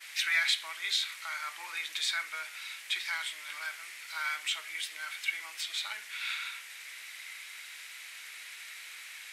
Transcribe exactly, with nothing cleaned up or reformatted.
Three S bodies. Uh, I bought these in December two thousand eleven, um, so I've used them now for three months or so.